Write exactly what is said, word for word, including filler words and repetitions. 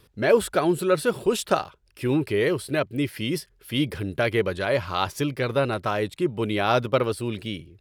میں اس کاؤنسلر سے خوش تھا کیونکہ اس نے اپنی فیس فی گھنٹہ کے بجائے حاصل کردہ نتائج کی بنیاد پر وصول کی۔